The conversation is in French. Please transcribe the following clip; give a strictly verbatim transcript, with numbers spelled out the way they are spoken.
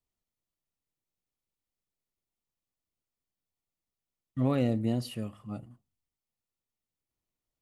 Oui, bien sûr. Ouais.